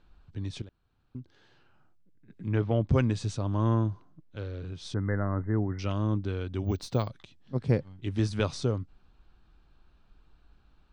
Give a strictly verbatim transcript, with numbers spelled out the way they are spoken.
péninsule ne vont pas nécessairement euh, se mélanger aux gens de, de Woodstock. Okay. Et vice-versa.